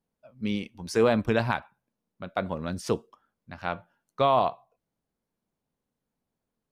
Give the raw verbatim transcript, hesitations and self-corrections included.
มีผมซื้อวันพฤหัสมันปันผลวันศุกร์นะครับก็